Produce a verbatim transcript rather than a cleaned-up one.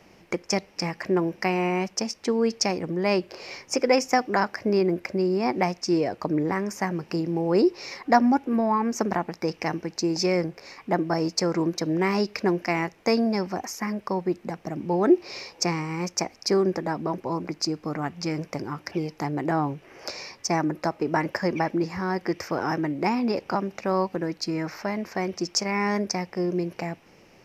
ទឹកចិត្តចាក្នុងការចេះជួយចែករំលែកសេចក្តីសុខដល់គ្នានឹងគ្នាដែលជាកម្លាំងសាមគ្គីមួយដ៏មុតមាំសម្រាប់ប្រទេសកម្ពុជាយើងដើម្បីចូលរួមចំណែកក្នុងការទិញនៅវ៉ាក់សាំង កូវីដ ដប់ប្រាំបួន ចាចាក់ជូនទៅដល់បងប្អូនប្រជាពលរដ្ឋយើងទាំងអស់គ្នាតែម្ដងចាបន្ទាប់ពីបានឃើញបែបនេះហើយគឺធ្វើឲ្យបណ្ដាអ្នកគាំទ្រក៏ដូចជា fan fan ជាច្រើនចាគឺមានការ